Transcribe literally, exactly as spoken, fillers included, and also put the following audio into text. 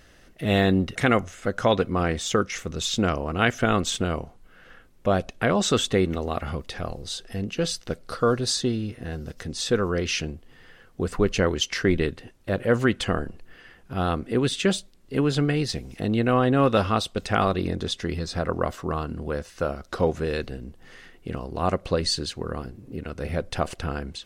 And kind of, I called it my search for the snow, and I found snow. But I also stayed in a lot of hotels, and just the courtesy and the consideration with which I was treated at every turn, um, it was just, it was amazing. And, you know, I know the hospitality industry has had a rough run with uh, COVID, and, you know, a lot of places were on, you know, they had tough times.